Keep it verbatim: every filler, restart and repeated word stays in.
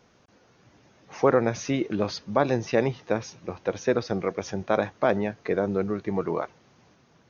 Fueron así los valencianistas los terceros en representar a España, quedando en último lugar.